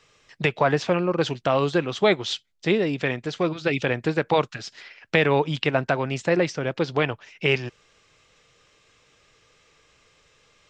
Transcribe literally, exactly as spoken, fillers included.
de cuáles fueron los resultados de los juegos, ¿sí? De diferentes juegos, de diferentes deportes, pero y que el antagonista de la historia, pues bueno, el